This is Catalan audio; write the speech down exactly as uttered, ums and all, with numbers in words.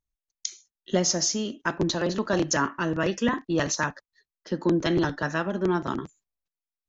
L'assassí aconsegueix localitzar el vehicle i el sac, que contenia el cadàver d'una dona.